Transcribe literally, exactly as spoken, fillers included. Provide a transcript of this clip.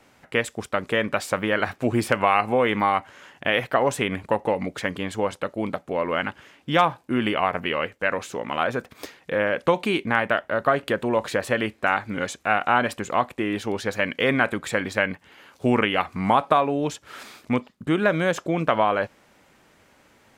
keskustan kentässä vielä puhisevaa voimaa, ehkä osin kokoomuksenkin suosittua kuntapuolueena, ja yliarvioi perussuomalaiset. Toki näitä kaikkia tuloksia selittää myös äänestysaktiivisuus ja sen ennätyksellisen hurja mataluus, mutta kyllä myös kuntavaaleissa